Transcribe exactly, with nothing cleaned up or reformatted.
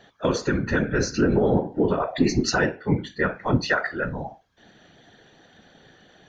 Aus dem Tempest Le Mans wurde ab diesem Zeitpunkt der Pontiac Le Mans.